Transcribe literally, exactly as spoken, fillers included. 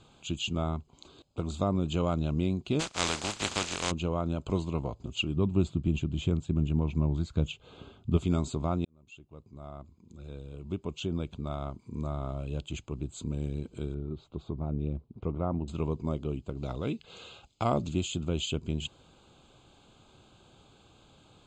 liczyć na tak zwane działania miękkie, ale głównie chodzi o działania prozdrowotne, czyli do dwudziestu pięciu tysięcy będzie można uzyskać dofinansowanie na przykład na wypoczynek, na, na jakieś powiedzmy stosowanie programu zdrowotnego i tak dalej, a dwieście dwadzieścia pięć